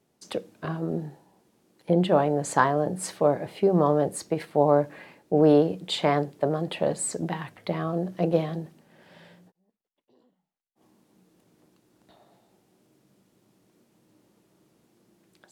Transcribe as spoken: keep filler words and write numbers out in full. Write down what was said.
Um, enjoying the silence for a few moments before we chant the mantras back down again.